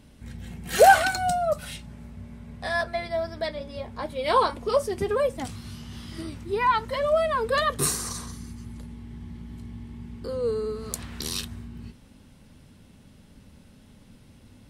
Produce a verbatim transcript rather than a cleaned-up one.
Uh, maybe that was a bad idea. Actually, no, I'm closer to the race now. Yeah, I'm gonna win. I'm gonna. Uh.